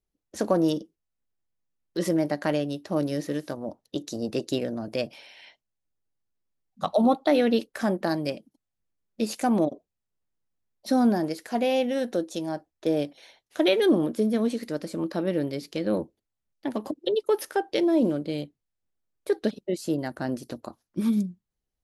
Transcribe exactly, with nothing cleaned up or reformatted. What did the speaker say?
そこに薄めたカレーに投入するともう一気にできるので、なんか思ったより簡単で、で、しかもそうなんです。カレールーと違って、カレールーも全然美味しくて私も食べるんですけど、なんか小麦粉使ってないので、ちょっとヘルシーな感じとか。うん